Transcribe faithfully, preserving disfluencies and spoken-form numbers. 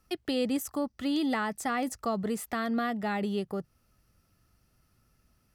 पेरिसको pre Lachaise कब्रिस्तानमा गाडिएको